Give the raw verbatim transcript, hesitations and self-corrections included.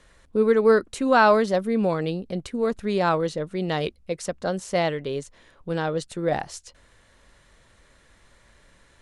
We were to work two hours every morning and two or three hours every night, except on Saturdays when I was to rest.